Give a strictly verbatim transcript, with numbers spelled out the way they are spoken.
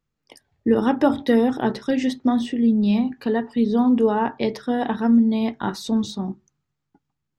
Le rapporteur a très justement souligné que la prison doit être ramenée à son sens.